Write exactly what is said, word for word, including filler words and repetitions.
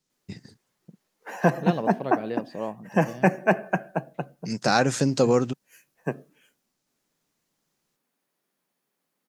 لا انا بتفرج عليها بصراحه، انت فاهم. انت عارف انت برضو